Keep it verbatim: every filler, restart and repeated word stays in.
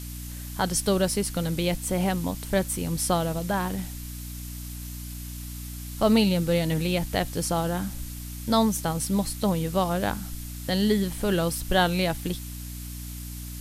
hade stora syskonen begett sig hemåt för att se om Sara var där. Familjen börjar nu leta efter Sara. Någonstans måste hon ju vara. Den livfulla och spralliga flickan.